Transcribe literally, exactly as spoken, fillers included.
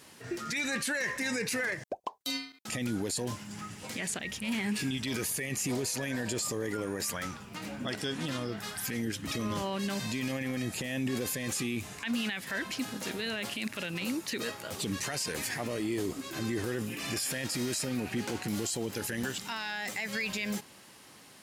Do the trick, do the trick. Can you whistle? Yes, I can. Can you do the fancy whistling or just the regular whistling? Like the, you know, the fingers between the... Oh, no. Do you know anyone who can do the fancy... I mean, I've heard people do it. I can't put a name to it, though. It's impressive. How about you? Have you heard of this fancy whistling where people can whistle with their fingers? Uh, every gym